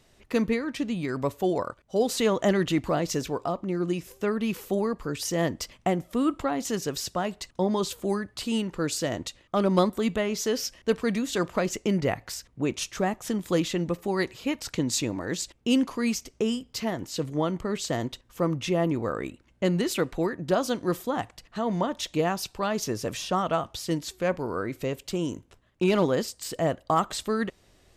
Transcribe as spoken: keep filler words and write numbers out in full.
Compared to the year before, wholesale energy prices were up nearly thirty-four percent, and food prices have spiked almost fourteen percent. On a monthly basis, the Producer Price Index, which tracks inflation before it hits consumers, increased eight tenths of one percent from January. And this report doesn't reflect how much gas prices have shot up since February fifteenth. Analysts at Oxford